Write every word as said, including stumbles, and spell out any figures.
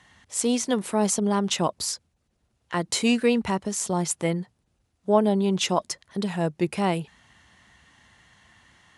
Season and fry some lamb chops. Add two green peppers sliced thin, one onion chopped and a herb bouquet.